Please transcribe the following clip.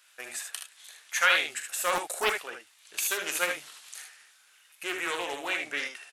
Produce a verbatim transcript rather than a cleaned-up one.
Things change so quickly. As soon as they give you a little wing beat,